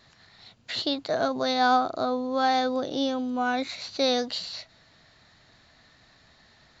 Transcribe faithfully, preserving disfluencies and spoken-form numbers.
Peter will arrive in March sixth.